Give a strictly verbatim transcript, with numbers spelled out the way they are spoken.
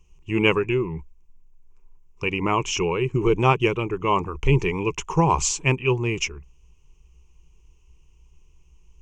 You never do." Lady Mountjoy, who had not yet undergone her painting, looked cross and ill-natured.